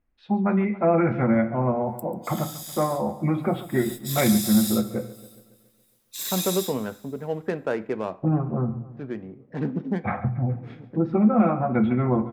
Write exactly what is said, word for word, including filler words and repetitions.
そんなに、あれですよね、あの、かた、あの、難しくないですよね、それって。簡単だと思います。本当にホームセンター行けば、うんうん。すぐに。それならなんか自分は